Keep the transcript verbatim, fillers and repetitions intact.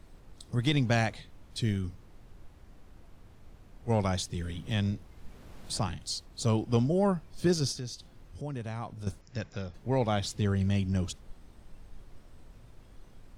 we're getting back to world ice theory and science. So the more physicists pointed out the, that the world ice theory made no sense,